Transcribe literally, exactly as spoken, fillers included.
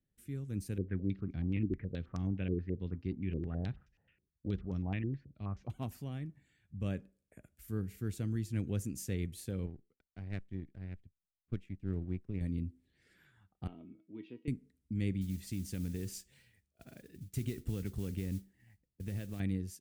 Field instead of the Weekly Onion because I found that I was able to get you to laugh with one-liners off offline, but for for some reason it wasn't saved, so I have to I have to put you through a Weekly Onion, um, which I think maybe you've seen some of this. Uh, to get political again, the headline is